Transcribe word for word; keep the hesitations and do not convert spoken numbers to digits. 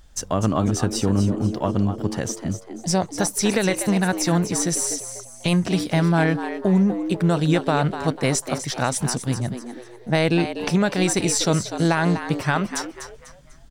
euren Organisationen und euren Protesten? Also das Ziel der letzten Generation ist es, endlich einmal unignorierbaren Protest auf die Straßen zu bringen. Weil Klimakrise ist schon lang bekannt.